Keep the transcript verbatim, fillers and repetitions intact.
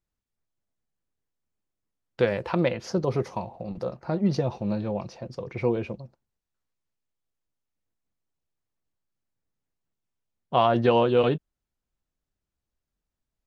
对，他每次都是闯红灯，他遇见红灯就往前走，这是为什么呢？啊，有有一